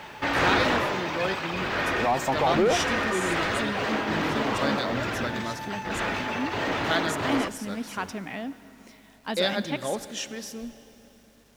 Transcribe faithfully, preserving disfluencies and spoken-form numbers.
Il en reste encore deux. Das eine ist nämlich H T M L. Also er hat ihn rausgeschmissen.